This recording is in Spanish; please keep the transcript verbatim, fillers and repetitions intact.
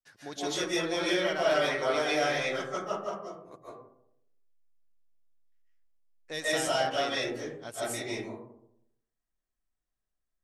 Mucho Mucho tiempo tiempo libre libre para para mejor la vida ajena. Exactamente, Exactamente, así así mismo. mismo.